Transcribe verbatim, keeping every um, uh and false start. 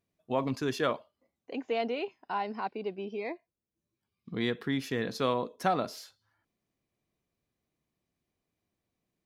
Welcome to the show. Thanks, Andy. I'm happy to be here. We appreciate it. So tell us,